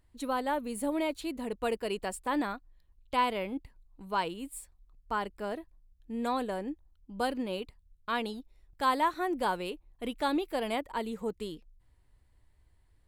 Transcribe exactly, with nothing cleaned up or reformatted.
ज्वाला विझवण्याची धडपड करीत असताना, टॅरंट, वाईज, पार्कर, नॉलन, बर्नेट आणि कालाहान गावे रिकामी करण्यात आली होती.